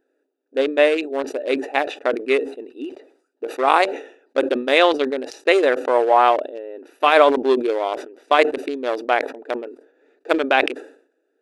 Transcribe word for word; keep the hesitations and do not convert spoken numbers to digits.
They may, once the eggs hatch, try to get and eat the fry, but the males are going to stay there for a while and fight all the bluegill off and fight the females back from coming coming back in.